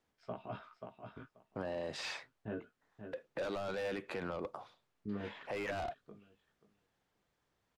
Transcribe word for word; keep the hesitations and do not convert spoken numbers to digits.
صح صح صح. ماشي. حلو حلو. يلا انا ليا لك كلمة بقى. ماشي هي.